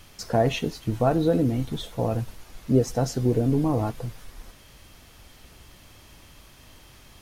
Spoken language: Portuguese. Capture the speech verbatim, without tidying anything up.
as caixas de vários alimentos fora e está segurando uma lata.